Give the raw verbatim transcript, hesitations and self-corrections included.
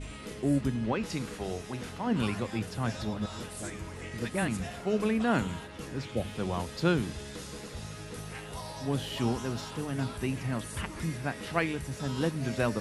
all been waiting for, we finally got the title and the game formerly known as Breath of the Wild two. Was short, there was still enough details packed into that trailer to send Legend of Zelda